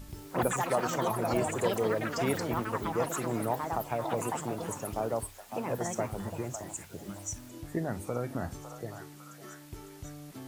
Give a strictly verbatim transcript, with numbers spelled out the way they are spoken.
Und das ist, glaube ich, schon auch eine Geste der Loyalität gegenüber dem jetzigen noch Parteivorsitzenden Christian Waldorf, der bis zwanzig vierundzwanzig gewählt ist. Vielen Dank, Frederik May. Gerne.